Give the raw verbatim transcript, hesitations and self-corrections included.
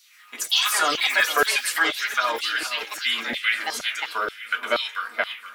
It's awesome, and at first it's free for developers, being anybody who's signed up for a developer account.